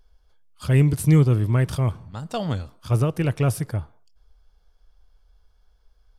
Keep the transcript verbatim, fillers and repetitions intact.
חיים בצניעות, אביב, מה איתך? מה אתה אומר? חזרתי לקלאסיקה.